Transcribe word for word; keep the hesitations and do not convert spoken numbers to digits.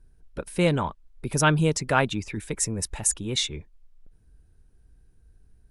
But fear not, because I'm here to guide you through fixing this pesky issue.